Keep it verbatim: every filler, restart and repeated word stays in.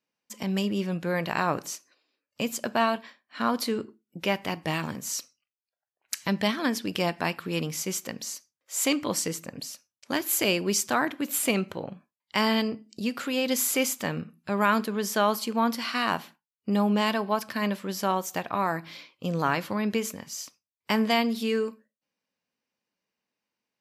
and maybe even burned out. It's about how to get that balance. And balance we get by creating systems, simple systems. Let's say we start with simple and you create a system around the results you want to have, no matter what kind of results that are in life or in business. And then you